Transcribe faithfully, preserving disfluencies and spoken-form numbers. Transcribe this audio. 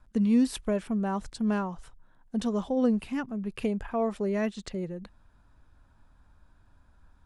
The news spread from mouth to mouth, until the whole encampment became powerfully agitated.